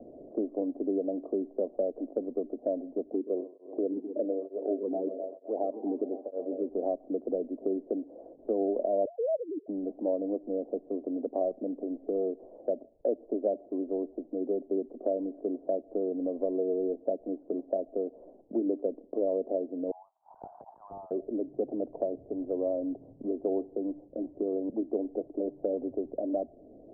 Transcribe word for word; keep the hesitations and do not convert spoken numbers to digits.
there's going to be an increase of a considerable percentage of people to an, an area overnight. We have to look at the services, we have to look at education. So uh, this morning with my officials in the department to ensure that if there's extra resources needed, be it the primary school sector, in the Millville area, secondary school sector, we look at prioritising those. Legitimate questions around resourcing, ensuring we don't displace services, and that